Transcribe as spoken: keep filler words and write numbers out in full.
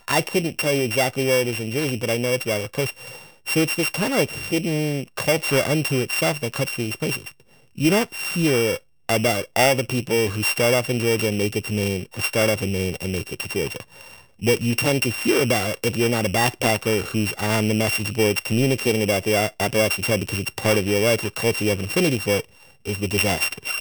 I couldn't tell you exactly where it is in Jersey, but I know it's rather close. So it's this kind of like hidden culture unto itself that cuts through these places. You don't hear about all the people who start off in Georgia and make it to Maine, or start off in Maine and make it to Georgia. What you tend to hear about, if you're not a backpacker who's on the message boards communicating about the Appalachian Trail because it's part of your life, your culture, you have an affinity for it, is the disasters.